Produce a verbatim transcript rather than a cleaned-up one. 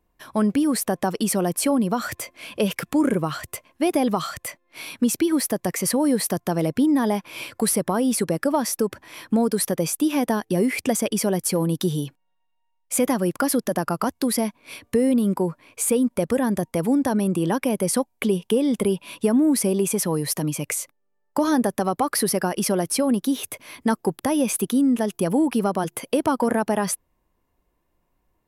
on pihustatav isolatsioonivaht ehk purrvaht, vedelvaht, mis pihustatakse soojustatavale pinnale, kus see paisub ja kõvastub, moodustades tiheda ja ühtlase isolatsioonikihi. Seda võib kasutada ka katuse, pööningu, seinte põrandate vundamendi lagede sokli, keldri ja muu sellise soojustamiseks. Kohandatava paksusega isolatsioonikiht nakkub täiesti kindlalt ja vuugivabalt ebakorrapärast